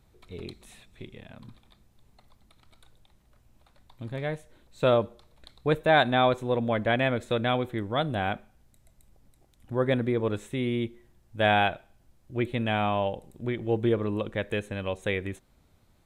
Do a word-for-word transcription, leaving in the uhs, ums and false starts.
eight p m Okay, guys. So with that, now it's a little more dynamic. So now if we run that, we're going to be able to see that we can now, we will be able to look at this and it'll say these.